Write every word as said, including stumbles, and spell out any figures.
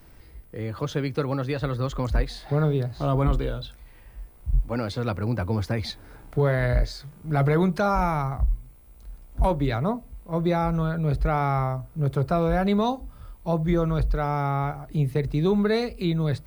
Eh, José, Víctor, buenos días a los dos, ¿cómo estáis? Buenos días. Hola, buenos días. Bueno, esa es la pregunta, ¿cómo estáis? Pues la pregunta obvia, ¿no? Obvia nuestra, nuestro estado de ánimo, obvio nuestra incertidumbre y nuestra